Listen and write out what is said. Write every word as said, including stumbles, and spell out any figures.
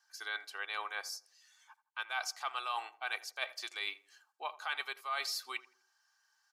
accident or an illness, and that's come along unexpectedly, what kind of advice would